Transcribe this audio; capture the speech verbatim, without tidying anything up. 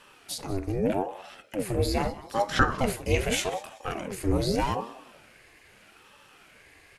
الفلوس دي هتتحط في ايه في الشركة؟ يعني الفلوس دي